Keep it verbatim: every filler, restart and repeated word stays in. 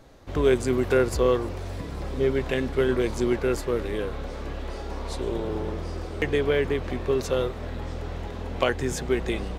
Two exhibitors or maybe ten twelve exhibitors were here. So day by day people are participating.